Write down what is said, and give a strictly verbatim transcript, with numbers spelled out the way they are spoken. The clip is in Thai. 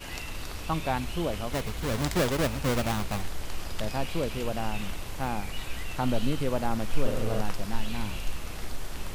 ต้องการช่วยเขาก็จะช่วยไม่ช่วยก็เรื่องของเทวดาไปแต่ถ้าช่วยเทวดาถ้าทำแบบนี้เทวดามาช่วยเทวดาจะน่าหน้า